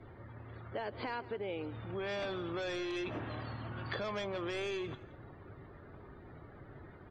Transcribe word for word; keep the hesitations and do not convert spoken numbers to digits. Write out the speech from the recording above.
that's happening? With the coming of age